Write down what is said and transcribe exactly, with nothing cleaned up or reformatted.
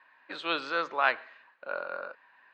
This was just like uh,